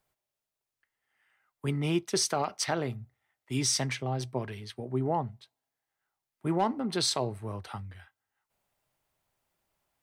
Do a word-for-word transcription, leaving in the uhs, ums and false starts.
We need to start telling these centralized bodies what we want. We want them to solve world hunger.